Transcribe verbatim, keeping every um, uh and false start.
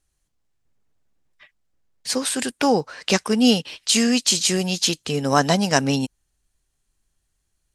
そうすると、逆にじゅういち、じゅうにいちっていうのは何がメイン